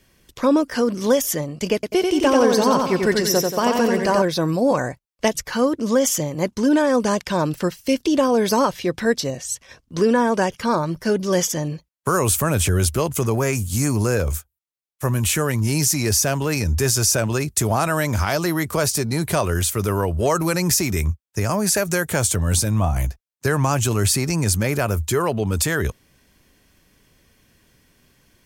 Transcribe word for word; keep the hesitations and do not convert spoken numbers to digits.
Promo code LISTEN to get fifty dollars off your purchase of five hundred dollars or more. That's code LISTEN at Blue Nile dot com for fifty dollars off your purchase. Blue Nile dot com, code LISTEN. Burrow's furniture is built for the way you live. From ensuring easy assembly and disassembly to honoring highly requested new colors for their award-winning seating, they always have their customers in mind. Their modular seating is made out of durable material.